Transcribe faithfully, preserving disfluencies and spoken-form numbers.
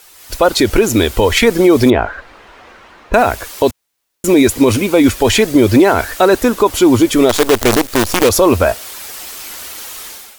Otwarcie pryzmy po siedmiu dniach. Tak, otwarcie pryzmy jest możliwe już po siedmiu dniach, ale tylko przy użyciu naszego produktu Sirosolve.